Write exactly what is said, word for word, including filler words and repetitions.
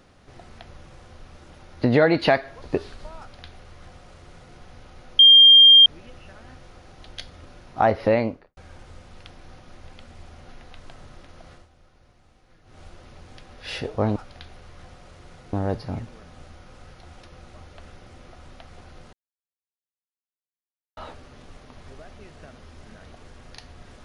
Did you already check? I think. Shit, we're in the red zone.